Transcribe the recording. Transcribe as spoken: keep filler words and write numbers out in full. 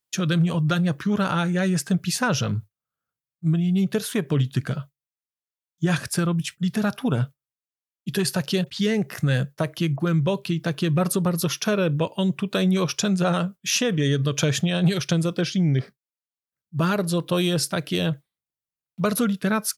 ode mnie oddania pióra, a ja jestem pisarzem. Mnie nie interesuje polityka. Ja chcę robić literaturę. I to jest takie piękne, takie głębokie i takie bardzo, bardzo szczere, bo on tutaj nie oszczędza siebie jednocześnie, a nie oszczędza też innych. Bardzo to jest takie, bardzo literackie.